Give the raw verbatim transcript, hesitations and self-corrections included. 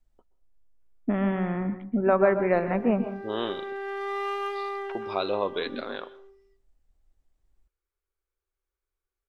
হুম, blogger বিড়াল নাকি? হুম, খুব ভালো হবে এটা।